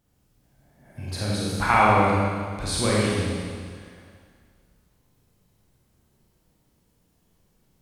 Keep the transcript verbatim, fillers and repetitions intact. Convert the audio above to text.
in terms of power, persuasion.